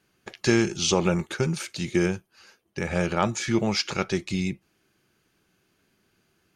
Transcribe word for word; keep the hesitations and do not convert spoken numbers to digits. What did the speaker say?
Projekte sollen künftige der Heranführungsstrategie